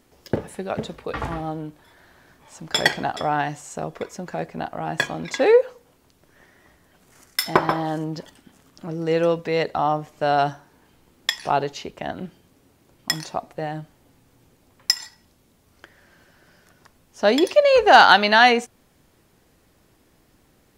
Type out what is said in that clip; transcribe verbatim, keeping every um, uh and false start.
I forgot to put on some coconut rice, so I'll put some coconut rice on too. And a little bit of the butter chicken on top there. So you can either, I mean, I